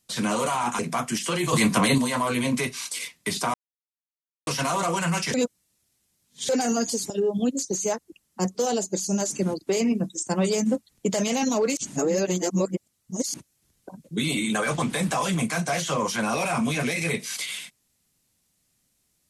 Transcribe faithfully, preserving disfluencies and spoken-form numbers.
senadora del Pacto Histórico, quien también muy amablemente está. Senadora, buenas noches. Buenas noches, saludo muy especial a todas las personas que nos ven y nos están oyendo, y también a Mauricio, la veo de Uy, la veo contenta hoy, me encanta eso, senadora, muy alegre.